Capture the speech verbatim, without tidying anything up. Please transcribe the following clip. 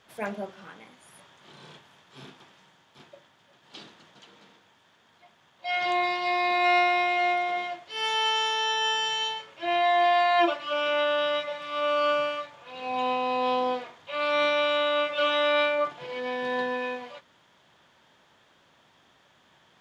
from Pocahontas.